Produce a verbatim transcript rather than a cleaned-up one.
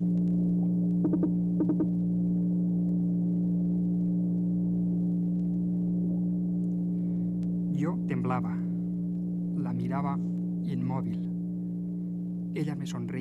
Jo temblava. La mirava inmòbil. Ella me somreia.